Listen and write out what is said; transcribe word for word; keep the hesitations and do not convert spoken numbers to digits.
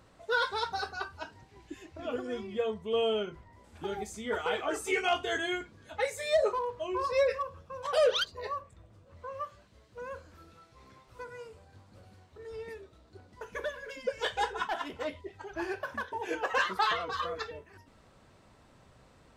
Look at this young blood. Yo, I can see your eye. I see him out there, dude. I see him. Oh shit. Oh shit. Let me, let me in. Let me in.